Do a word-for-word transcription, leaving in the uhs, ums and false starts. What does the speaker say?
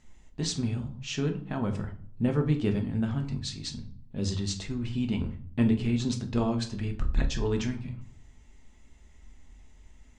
This meal should, however, never be given in the hunting season, as it is too heating and occasions the dogs to be perpetually drinking.